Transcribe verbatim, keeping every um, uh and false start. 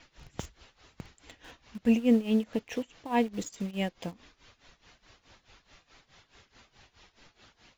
Блин, я не хочу спать без света.